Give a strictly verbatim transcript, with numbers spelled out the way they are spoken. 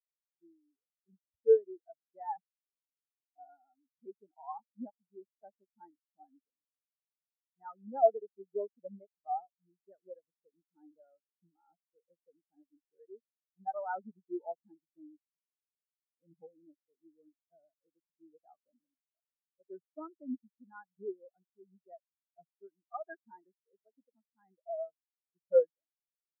the insecurity of death um, taken off, you have to do a special kind of cleansing. Now, you know that if you go to the mikvah, you get rid of a certain kind of tumas, a certain kind of impurity, and that allows you to do all kinds of things in holiness that you weren't uh, able to do without them. But there's some things you cannot do until you get a certain other kind of, it's like a different kind of detergent.